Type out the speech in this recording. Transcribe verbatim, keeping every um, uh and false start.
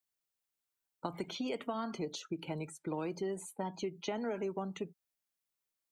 But the key advantage we can exploit is that you generally want to